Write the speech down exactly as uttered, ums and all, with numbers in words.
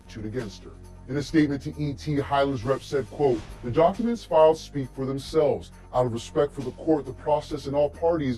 against her. In a statement to E T, Hyler's rep said, quote, "The documents filed speak for themselves. Out of respect for the court, the process, and all parties,